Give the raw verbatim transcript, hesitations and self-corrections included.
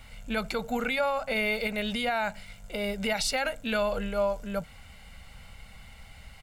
Lo que ocurrió eh, en el día eh, de ayer lo... lo, lo